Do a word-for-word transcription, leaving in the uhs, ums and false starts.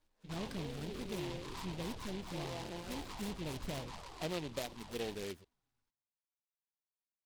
Welcome once again to Ray Plays Live with Steve Lato. I remember back in the good old days.